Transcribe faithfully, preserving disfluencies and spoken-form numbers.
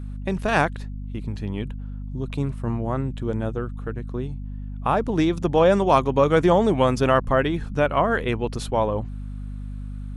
In fact," he continued, looking from one to another critically, "I believe the boy and the Wogglebug are the only ones in our party that are able to swallow."